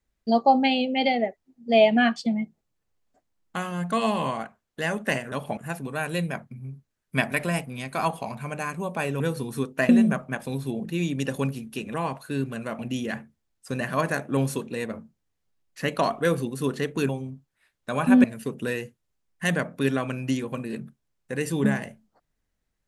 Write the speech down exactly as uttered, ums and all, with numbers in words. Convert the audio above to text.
แล้วก็ไม่ไม่ได้แบบแรงมากใช่ไหมอ่าก็แล้วแต่แล้วของถ้าสมมติว่าเล่นแบบแมปแรกๆอย่างเงี้ยก็เอาของธรรมดาทั่วไปลงเร็วสูงสุดแต่อืมเล่นแบบแมปสูงๆที่มีแต่คนเก่งๆรอบคือเหมือนแบบบางดีอ่ะส่วนใหญ่เขาก็จะลงสุดเลยแบบใช้เกราะเวลสูงสุดใช้ปืนลงแต่ว่าถ้าเป็นอืมสุดเลยให้แบบปืนเรามันดีกว่าคนอื่นจะได้สู้ได้